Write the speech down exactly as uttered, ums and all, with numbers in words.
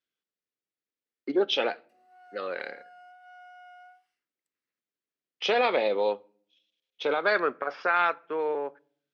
Io ce l'ho. No, eh. Ce l'avevo. Ce l'avevo in passato.